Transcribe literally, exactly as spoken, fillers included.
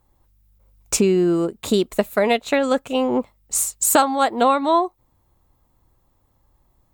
to keep the furniture looking s- somewhat normal.